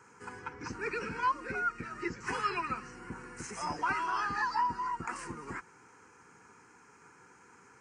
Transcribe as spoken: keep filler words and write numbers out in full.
This nigga's moving. He's pulling on us. Oh, white man.